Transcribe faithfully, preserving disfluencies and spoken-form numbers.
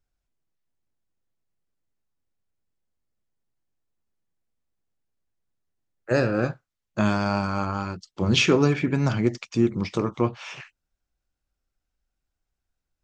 آه آه معلش والله في بينا حاجات كتير مشتركة.